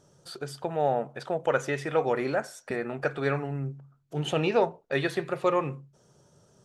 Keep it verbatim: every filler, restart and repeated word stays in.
Es, es como, es como por así decirlo, gorilas que nunca tuvieron un, un sonido. Ellos siempre fueron